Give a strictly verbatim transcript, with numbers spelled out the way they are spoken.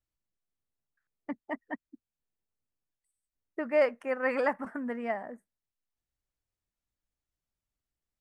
¿Tú qué, qué regla pondrías?